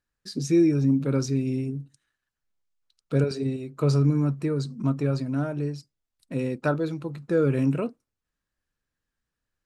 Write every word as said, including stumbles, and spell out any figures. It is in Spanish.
suicidio, sí, pero sí, pero sí, cosas muy motivos, motivacionales. Eh, tal vez un poquito de brain rot,